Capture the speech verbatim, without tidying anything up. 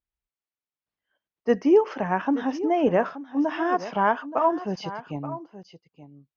De dielfragen hast nedich om de haadfraach beäntwurdzje te kinnen.